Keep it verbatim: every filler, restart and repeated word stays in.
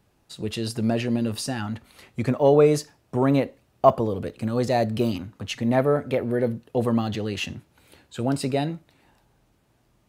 which is the measurement of sound, you can always bring it up a little bit. You can always add gain, but you can never get rid of overmodulation. So once again,